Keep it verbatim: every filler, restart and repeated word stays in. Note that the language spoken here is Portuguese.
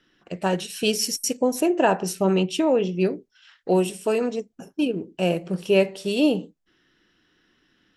É, tá difícil se concentrar, principalmente hoje, viu? Hoje foi um desafio. É, porque aqui.